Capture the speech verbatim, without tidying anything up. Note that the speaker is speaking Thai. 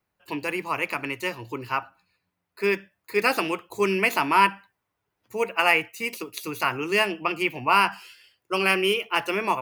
ผมจะ report ให้กับ manager ของคุณครับ คือ คือถ้าสมมุติคุณไม่สามารถพูดอะไรที่สุ สื่อสารรู้เรื่อง บางทีผมว่าโรงแรมนี้อาจจะไม่เหมาะ